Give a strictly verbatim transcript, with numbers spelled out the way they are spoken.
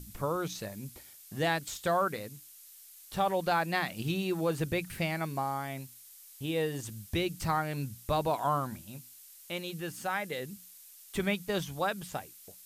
person that started Tuttle dot net. He was a big fan of mine. He is big-time Bubba Army. And he decided to make this website for me.